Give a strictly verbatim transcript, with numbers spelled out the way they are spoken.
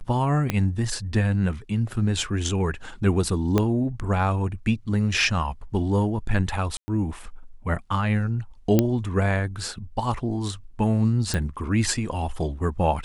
Far in this den of infamous resort there was a low-browed beetling shop below a penthouse roof, where iron, old rags, bottles, bones, and greasy offal were bought.